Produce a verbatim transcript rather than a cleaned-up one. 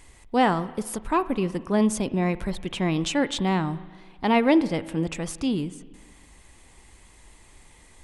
Well, it's the property of the Glen Saint Mary Presbyterian Church now, and I rented it from the trustees.